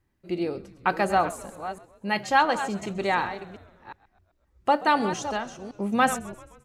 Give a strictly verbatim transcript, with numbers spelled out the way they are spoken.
период оказался начало сентября, потому что в Москве